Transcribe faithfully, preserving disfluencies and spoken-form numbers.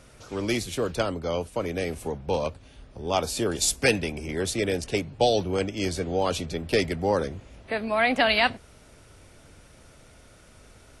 Released a short time ago. Funny name for a book. A lot of serious spending here. C N N's Kate Baldwin is in Washington. Kate, good morning. Good morning, Tony. Yep.